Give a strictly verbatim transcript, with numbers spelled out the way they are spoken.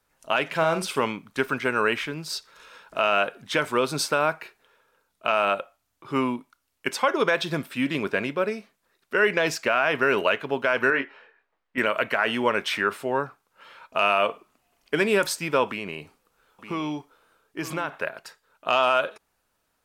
icons from different generations. Uh, Jeff Rosenstock, uh, who it's hard to imagine him feuding with anybody. Very nice guy, very likable guy, very, you know, a guy you want to cheer for. Uh, and then you have Steve Albini, who is not that. Uh,